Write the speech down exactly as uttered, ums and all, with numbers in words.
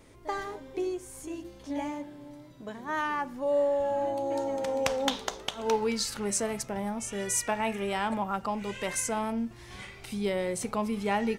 Ta bicyclette. Bravo! Oh oui, j'ai trouvé ça l'expérience euh, super agréable. On rencontre d'autres personnes, puis euh, c'est convivial. Les,